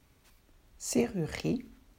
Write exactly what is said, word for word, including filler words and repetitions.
Serrurerie